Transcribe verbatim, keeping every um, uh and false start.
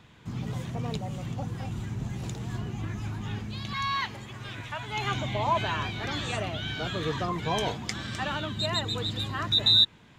Come on, then. How did they have the ball back? I don't get it. That was a dumb call. I don't, I don't get it. What just happened?